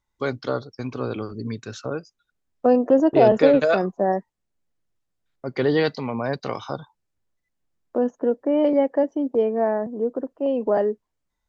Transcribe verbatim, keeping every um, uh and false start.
puede entrar dentro de los límites, ¿sabes? O incluso ¿Y a quedarse qué a hora, descansar. a qué hora llega tu mamá de trabajar? Pues creo que ya casi llega. Yo creo que igual.